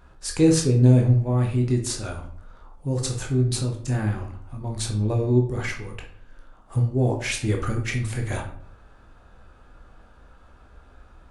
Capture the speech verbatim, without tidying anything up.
Scarcely knowing why he did so, Walter threw himself down among some low brushwood and watched the approaching figure.